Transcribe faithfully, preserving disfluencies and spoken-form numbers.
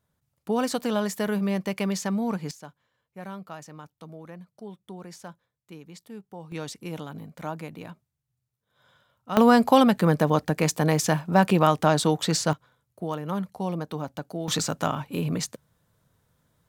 Puolisotilaallisten ryhmien tekemissä murhissa ja rankaisemattomuuden kulttuurissa tiivistyy Pohjois-Irlannin tragedia. Alueen kolmekymmentä vuotta kestäneissä väkivaltaisuuksissa kuoli noin kolmetuhattakuusisataa ihmistä.